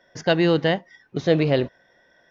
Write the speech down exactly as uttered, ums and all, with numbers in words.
इसका भी होता है, उसमें भी हेल्प